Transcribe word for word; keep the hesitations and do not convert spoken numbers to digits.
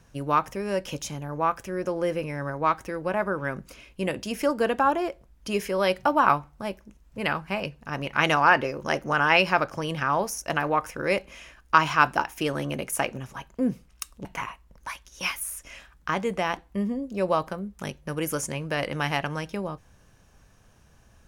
You walk through the kitchen or walk through the living room or walk through whatever room, you know, do you feel good about it? Do you feel like, oh, wow, like, you know, hey, I mean, I know I do. Like when I have a clean house and I walk through it, I have that feeling and excitement of like, mm, look at that. Like, yes, I did that. Mm-hmm, you're welcome. Like nobody's listening, but in my head, I'm like, you're welcome.